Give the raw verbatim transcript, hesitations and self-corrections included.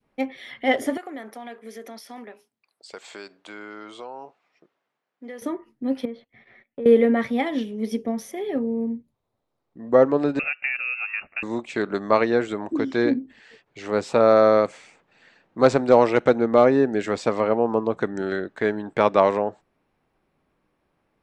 Et heu, ça fait combien de temps là que vous êtes ensemble? Ça fait deux ans. deux ans? OK. Et le mariage, vous y pensez ou? Bah, elle m'en a dit. J'avoue que le mariage de mon côté, je vois ça. Moi, ça me dérangerait pas de me marier, mais je vois ça vraiment maintenant comme euh, quand même une perte d'argent.